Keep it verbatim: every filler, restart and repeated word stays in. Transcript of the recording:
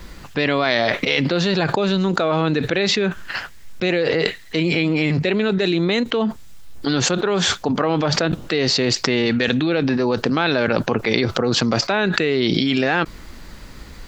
Pero vaya, entonces las cosas nunca bajan de precio, pero en, en, en términos de alimentos, nosotros compramos bastantes este, verduras desde Guatemala, ¿verdad? Porque ellos producen bastante y, y le dan.